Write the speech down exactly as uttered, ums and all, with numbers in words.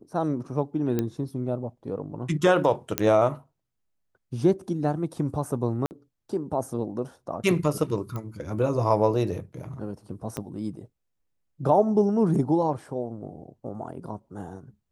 Sen çok bilmediğin için Sünger Bob diyorum bunu. Sünger Bob'tur ya. Jetgiller mi Kim Possible mı? Kim Possible'dır. Daha çok. Impossible kanka ya. Biraz da havalıydı hep ya. Evet, Kim Possible iyiydi. Gumball mı Regular Show mu? Oh my god man.